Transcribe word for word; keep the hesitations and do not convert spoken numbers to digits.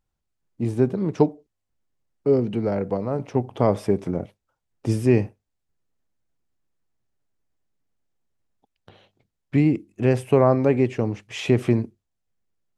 İzledin mi? Çok övdüler bana. Çok tavsiye ettiler. Dizi. Bir restoranda geçiyormuş. Bir şefin